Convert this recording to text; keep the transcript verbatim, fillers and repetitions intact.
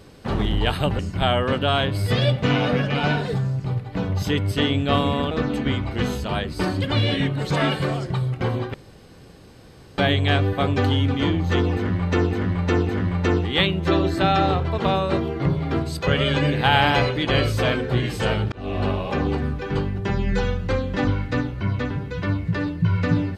We are the paradise, paradise. Sitting on, to be precise, to be precise. Playing our funky music. The angels up above, spreading happiness and peace and love.